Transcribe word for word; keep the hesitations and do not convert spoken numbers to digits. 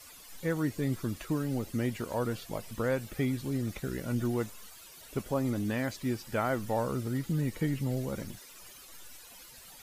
Everything from touring with major artists like Brad Paisley and Carrie Underwood to playing the nastiest dive bars or even the occasional wedding.